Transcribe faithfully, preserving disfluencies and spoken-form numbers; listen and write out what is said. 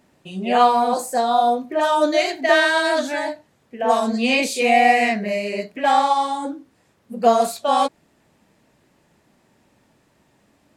Niosą plony w darze, plon niesiemy, plon w gospodarstwie.